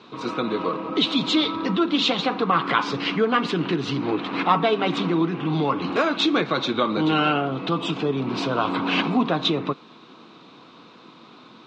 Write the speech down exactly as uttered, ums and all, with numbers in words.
Să stăm de vorbă. Știi ce? Du-te și așteaptă-mă acasă. Eu n-am să întârzi mult. Abia îi mai ții de urât lui Molly. Da, ce mai face doamna? Tot suferind de săracă. Guta aceea...